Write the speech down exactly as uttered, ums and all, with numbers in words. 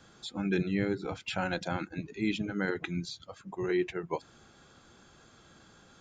On the news of Chinatown and Asian Americans of Greater Boston.